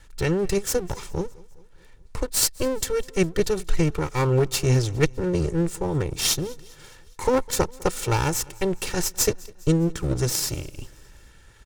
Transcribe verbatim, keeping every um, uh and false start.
then takes a bottle, puts into it a bit of paper on which he has written the information, corks up the flask, and casts it into the sea.